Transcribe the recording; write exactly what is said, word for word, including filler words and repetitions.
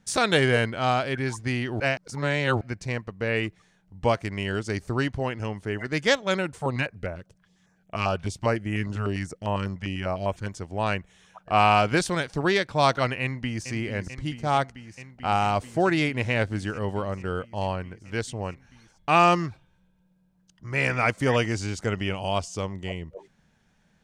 Sunday, then, uh, it is the the Tampa Bay Buccaneers, a three-point home favorite. They get Leonard Fournette back, uh, despite the injuries on the uh, offensive line. Uh, this one at three o'clock on N B C and Peacock. Uh, forty-eight and a half is your over-under on this one. Um, man, I feel like this is just going to be an awesome game.